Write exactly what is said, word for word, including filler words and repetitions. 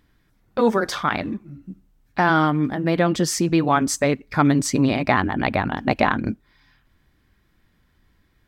over time. Um, and they don't just see me once, they come and see me again and again and again.